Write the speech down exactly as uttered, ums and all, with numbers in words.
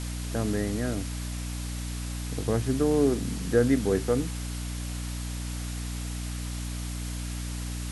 também, ó. Eu gosto do dia de boi, sabe?